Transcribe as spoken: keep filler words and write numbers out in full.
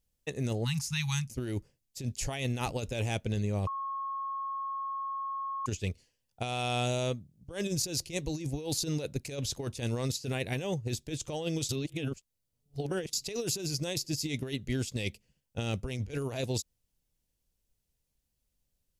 and the lengths they went through to try and not let that happen in the office. Interesting. Uh, Brendan says, can't believe Wilson let the Cubs score ten runs tonight. I know, his pitch calling was silly. Taylor says it's nice to see a great beer snake uh, bring bitter rivals.